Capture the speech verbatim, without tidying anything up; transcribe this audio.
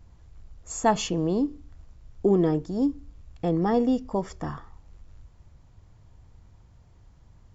Sashimi, Unagi, and Maili Kofta.